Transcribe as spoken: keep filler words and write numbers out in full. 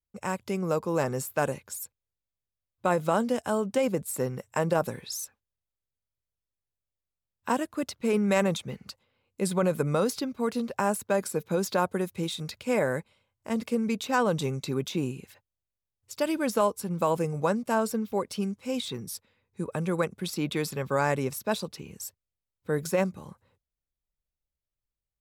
Acting Local Anesthetics by Vonda L. Davidson and others. Adequate pain management is one of the most important aspects of postoperative patient care and can be challenging to achieve. Study results involving one thousand fourteen patients who underwent procedures in a variety of specialties. For example,